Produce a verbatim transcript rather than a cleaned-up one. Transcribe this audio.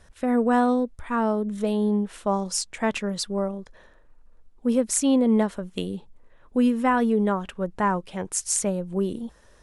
Farewell, proud, vain, false, treacherous world. We have seen enough of thee. We value not what thou canst say of we.